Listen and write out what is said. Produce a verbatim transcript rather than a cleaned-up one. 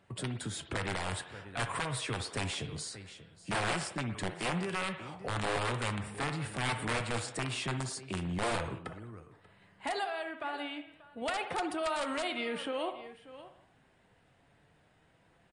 To spread it out across your stations. You're listening to Indira on more than thirty-five radio stations in Europe. Hello everybody, welcome to our radio show.